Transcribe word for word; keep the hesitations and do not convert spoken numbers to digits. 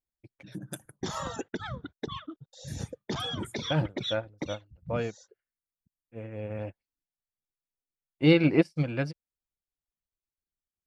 سهل سهل سهل. طيب آآ إيه الاسم الذي